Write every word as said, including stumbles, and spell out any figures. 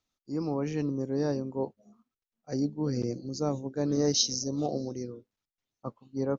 iyo umubajije nimero yayo ngo ayiguhe muzavugane yashyizemo umuriro akubwira